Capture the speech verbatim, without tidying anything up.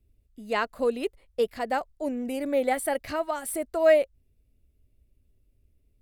या खोलीत एखादा उंदीर मेल्यासारखा वास येतोय.